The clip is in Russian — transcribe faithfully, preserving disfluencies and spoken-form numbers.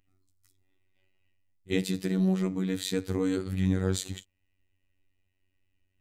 Эти три мужа были все трое в генеральских